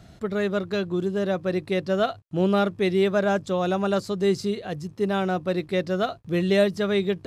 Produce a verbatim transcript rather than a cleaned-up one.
ഡ്രൈവർക്ക് ഗുരുതര പരിക്കേറ്റത്. മൂന്നാർ പെരിയവര ചോലമല സ്വദേശി അജിത്തിനാണ് പരിക്കേറ്റത്. വെള്ളിയാഴ്ച വൈകിട്ട്